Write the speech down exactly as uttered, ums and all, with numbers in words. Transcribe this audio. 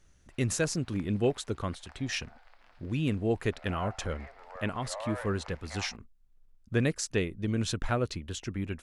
incessantly invokes the Constitution, we invoke it in our turn and ask you for his deposition. The next day, the municipality distributed